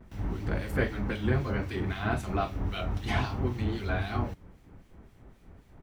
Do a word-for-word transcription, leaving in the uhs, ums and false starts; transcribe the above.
แต่เอฟเฟกต์มันเป็นเรื่องปกตินะสำหรับแบบยาพวกนี้อยู่แล้ว